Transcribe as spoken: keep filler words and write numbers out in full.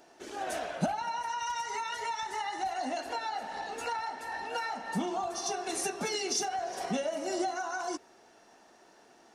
我是 Mitsubishi。